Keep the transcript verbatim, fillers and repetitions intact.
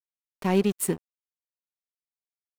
対立。